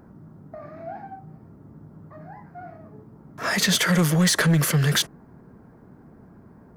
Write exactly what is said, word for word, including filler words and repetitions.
I just heard a voice coming from next